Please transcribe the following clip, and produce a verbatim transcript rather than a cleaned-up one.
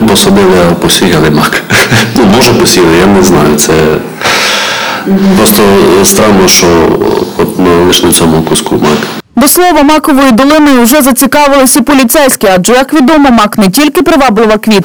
Посадили, посіяли мак. Ну, може посіяли, я не знаю. Це просто странно, що от лише на цьому куску мак. До слова, маковою долиною вже зацікавилися поліцейські, адже, як відомо, мак не тільки приваблива квітка,